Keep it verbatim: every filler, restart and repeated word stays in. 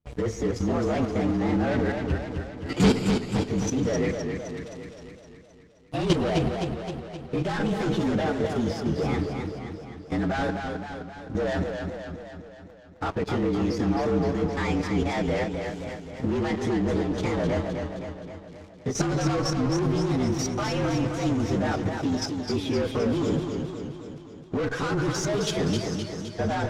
This is more like thing than murder. You can see better. Anyway, it got me thinking about the peace again, and about the opportunities and all of the good times we had there. We went to live in Canada. But some of the most moving and inspiring things about the feast this year for me were conversations about